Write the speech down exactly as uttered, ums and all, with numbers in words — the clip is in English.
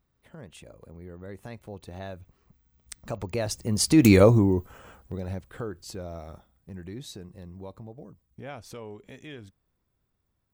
current show. And we are very thankful to have a couple guests in studio who we're going to have Kurt uh, introduce and, and welcome aboard. Yeah, so it is